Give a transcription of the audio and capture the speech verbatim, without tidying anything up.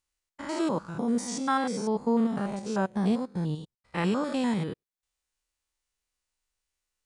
恥をかぶしまう情報の形は多様に多様である。